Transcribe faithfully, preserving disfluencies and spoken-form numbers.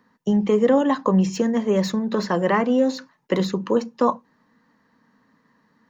Integró las comisiones de Asuntos Agrarios, Presupuesto,